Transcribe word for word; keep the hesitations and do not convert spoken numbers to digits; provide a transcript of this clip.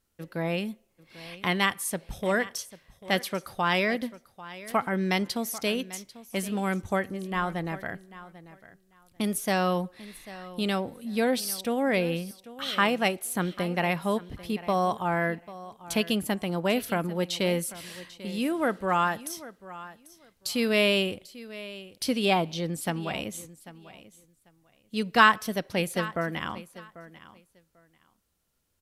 gray, and that support, and that support that's, required that's required for our mental state, our mental state is more important, is now, more than important now than ever. And so, and so you know, your, you know, story, your story highlights something highlights that I hope something people I hope are, people are taking something away taking from, something which, away is from which is you were brought, you were brought to a to a to the edge in some ways. In some ways. You got to the place of burnout.